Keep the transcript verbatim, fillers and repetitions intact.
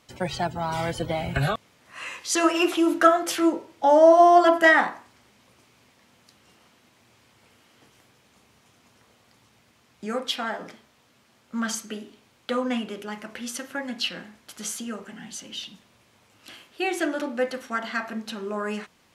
for several hours a day. And how? So if you've gone through all of that, your child must be donated like a piece of furniture to the Sea Organization. Here's a little bit of what happened to Lori